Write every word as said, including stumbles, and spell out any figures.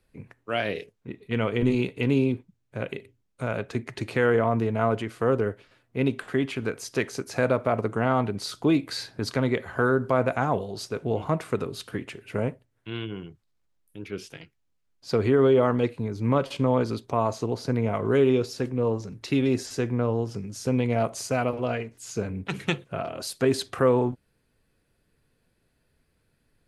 Right. You know, any any uh, uh, to to carry on the analogy further, any creature that sticks its head up out of the ground and squeaks is going to get heard by the owls that will hunt for those creatures, right? Mm, interesting. So here we are making as much noise as possible, sending out radio signals and T V signals and sending out satellites and uh, space probes